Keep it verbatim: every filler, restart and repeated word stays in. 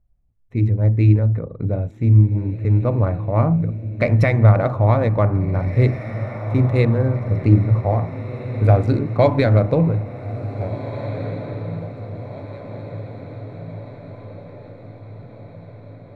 Thi trường i tê nó kiểu giờ xin thêm job ngoài khó, kiểu cạnh tranh vào đã khó rồi còn làm thêm, xin thêm nó phải tìm nó khó. Giờ giữ có việc là tốt rồi. Đấy.